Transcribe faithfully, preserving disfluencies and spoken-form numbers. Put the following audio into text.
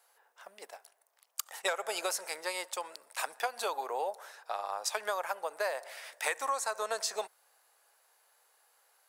합니다. 여러분, 이것은 굉장히 좀 단편적으로 어, 설명을 한 건데, 베드로 사도는 지금